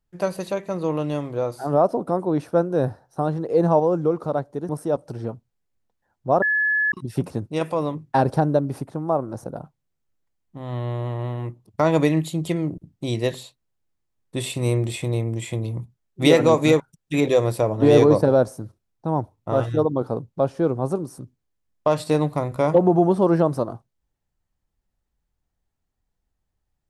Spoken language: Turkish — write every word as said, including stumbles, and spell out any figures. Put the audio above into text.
karakter seçerken zorlanıyorum Sen biraz. rahat ol kanka, o iş bende. Sana şimdi en havalı LoL karakteri nasıl yaptıracağım? Var mı bir fikrin? Yapalım. Erkenden bir fikrin var mı mesela? Hmm. Kanka benim için kim iyidir? Düşüneyim, düşüneyem, düşüneyim. Bir örnek Viego, ver. Viego geliyor mesela bana. Diego'yu Viego. seversin. Tamam. Aynen. Başlayalım bakalım. Başlıyorum. Hazır mısın? Başlayalım O kanka. mu bu mu soracağım sana.